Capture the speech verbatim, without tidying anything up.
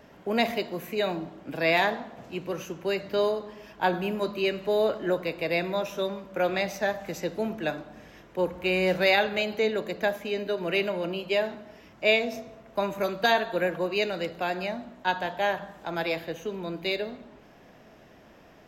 Una ejecución real y, por supuesto, al mismo tiempo lo que queremos son promesas que se cumplan, porque realmente lo que está haciendo Moreno Bonilla es confrontar con el Gobierno de España, atacar a María Jesús Montero,